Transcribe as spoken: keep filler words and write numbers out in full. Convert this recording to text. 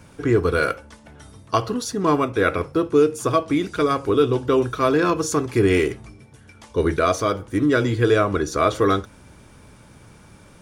පියවර අතුරු සීමාවන්ට යටත්ව පර්ත් සහ පීල් කලාපවල ලොක්ඩවුන් කාලය අවසන් කෙරේ. කොවිඩ් ආසාදිතින් යලි ඉහළ යාම නිසා ශ්‍රී ලංකාව